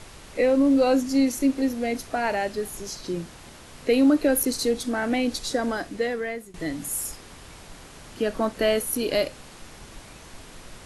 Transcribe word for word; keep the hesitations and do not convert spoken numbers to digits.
Eu não gosto de simplesmente parar de assistir. Tem uma que eu assisti ultimamente que chama The Residence, que acontece... É,